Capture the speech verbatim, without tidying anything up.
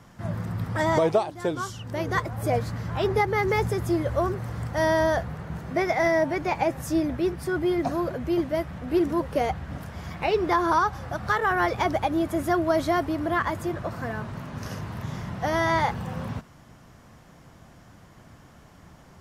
بيضاء الثلج. بيضاء الثلج. عندما ماتت الأم بدأت البنت بالبكاء. عندها قرر الأب أن يتزوج بامرأة أخرى.